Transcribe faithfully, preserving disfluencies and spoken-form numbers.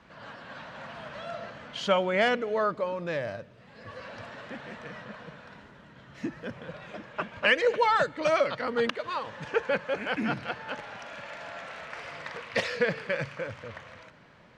So we had to work on that. And it worked, look, I mean, come on.